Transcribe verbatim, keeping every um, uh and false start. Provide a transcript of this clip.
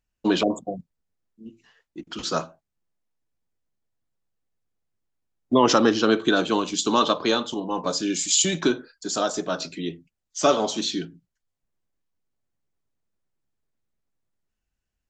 mes jambes sont et tout ça. Non, jamais, j'ai jamais pris l'avion. Justement, j'appréhende ce moment parce que je suis sûr que ce sera assez particulier. Ça, j'en suis sûr.